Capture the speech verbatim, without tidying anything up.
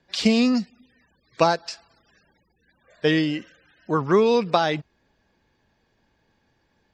king, but they were ruled by